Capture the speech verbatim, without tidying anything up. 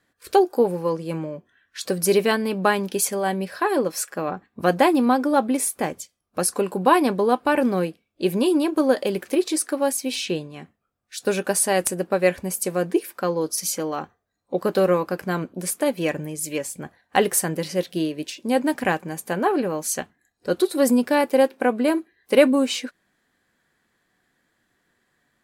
втолковывал ему, что в деревянной баньке села Михайловского вода не могла блистать, поскольку баня была парной и в ней не было электрического освещения. Что же касается до поверхности воды в колодце села, у которого, как нам достоверно известно, Александр Сергеевич неоднократно останавливался, то тут возникает ряд проблем, требующих